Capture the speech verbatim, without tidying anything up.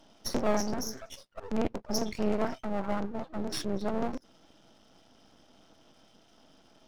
gusobanura ni ukumubwira amagambo amusubizamo